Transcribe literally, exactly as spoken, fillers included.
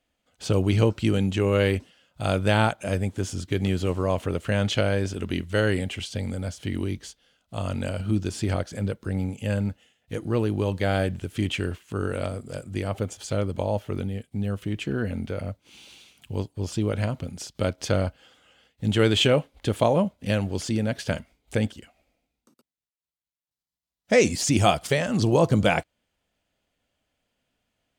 So we hope you enjoy uh, that. I think this is good news overall for the franchise. It'll be very interesting the next few weeks on uh, who the Seahawks end up bringing in. It really will guide the future for uh, the offensive side of the ball for the near, near future, and uh, we'll we'll see what happens. But uh, enjoy the show to follow, and we'll see you next time. Thank you. Hey, Seahawk fans, welcome back.